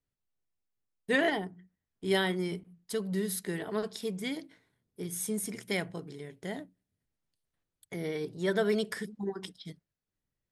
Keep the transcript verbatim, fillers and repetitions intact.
Değil mi? Yani çok düz görünüyor ama kedi e, sinsilik de yapabilirdi. E, ya da beni kırmamak için.